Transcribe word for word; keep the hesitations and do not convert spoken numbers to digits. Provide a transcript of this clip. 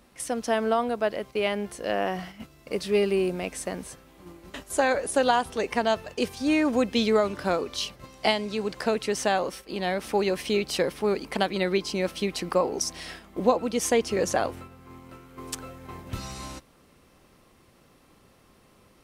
Some time longer, but at the end uh, it really makes sense. So, so lastly, kind of, if you would be your own coach and you would coach yourself, you know, for your future, for kind of, you know, reaching your future goals, what would you say to yourself?